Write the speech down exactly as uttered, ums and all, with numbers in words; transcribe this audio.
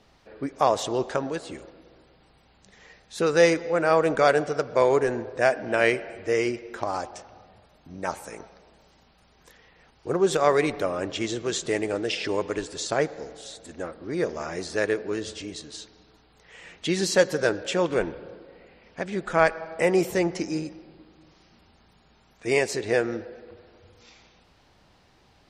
We also will come with you." So they went out and got into the boat, and that night they caught nothing. When it was already dawn, Jesus was standing on the shore, but his disciples did not realize that it was Jesus. Jesus said to them, "Children, have you caught anything to eat?" They answered him,